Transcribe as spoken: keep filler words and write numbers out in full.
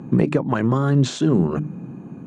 make up my mind soon.